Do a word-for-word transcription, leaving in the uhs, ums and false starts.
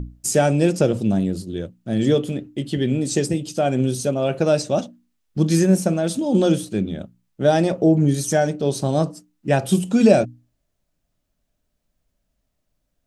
müzisyenleri tarafından yazılıyor. Yani Riot'un ekibinin içerisinde iki tane müzisyen arkadaş var. Bu dizinin senaryosunu onlar üstleniyor. Ve hani o müzisyenlikte o sanat ya tutkuyla